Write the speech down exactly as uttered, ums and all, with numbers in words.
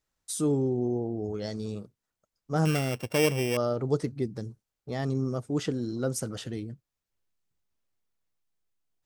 سو يعني مهما تطور هو روبوتك جدا، يعني ما فيهوش اللمسة البشرية.